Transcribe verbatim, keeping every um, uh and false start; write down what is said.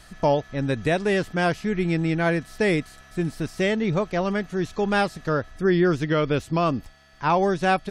and the deadliest mass shooting in the United States since the Sandy Hook Elementary School massacre three years ago this month. Hours after